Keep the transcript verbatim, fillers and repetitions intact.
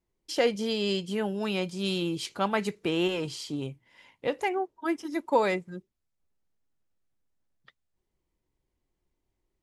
Cheia de, de unha, de escama de peixe. Eu tenho um monte de coisa.